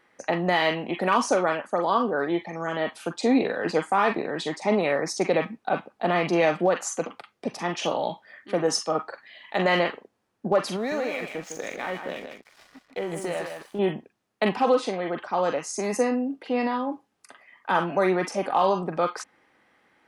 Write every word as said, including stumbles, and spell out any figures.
And then you can also run it for longer. You can run it for two years or five years or ten years to get a, a, an idea of what's the potential for this book. And then it, what's really interesting, I think, is if you, in publishing, we would call it a Susan P and L, um, where you would take all of the books